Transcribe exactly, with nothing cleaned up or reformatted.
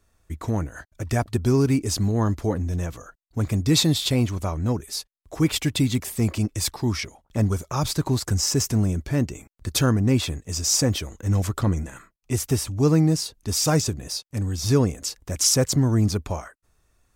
Corner, adaptability is more important than ever. When conditions change without notice, quick strategic thinking is crucial. And with obstacles consistently impending, determination is essential in overcoming them. It's this willingness, decisiveness, and resilience that sets Marines apart.